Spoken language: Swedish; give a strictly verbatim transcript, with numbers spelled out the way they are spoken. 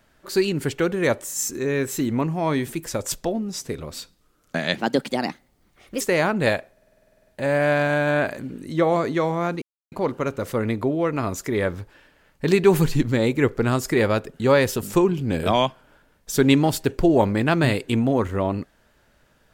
Så införstod du det att Simon har ju fixat spons till oss. Nej. Vad duktig han är. Visst är han det? Eh, jag, jag hade inte koll på detta förrän igår när han skrev, eller då var det med i gruppen när han skrev att jag är så full nu. Ja. Så ni måste påminna mig imorgon.